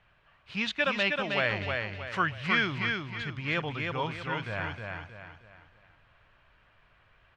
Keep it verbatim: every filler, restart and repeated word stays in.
He's going to make a way, way for you, for you to be able to, to, go, to go through, through that. that.